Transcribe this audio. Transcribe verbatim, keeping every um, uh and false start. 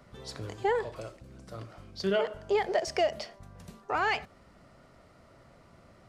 Just gonna yeah. pop out. Done. See that? Yeah, yeah, that's good. Right.